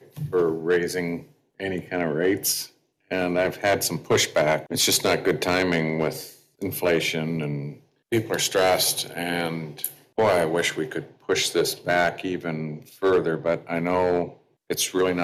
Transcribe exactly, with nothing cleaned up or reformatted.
for raising any kind of rates. And I've had some pushback. It's just not good timing with inflation and people are stressed. And boy, I wish we could push this back even further, but I know it's really not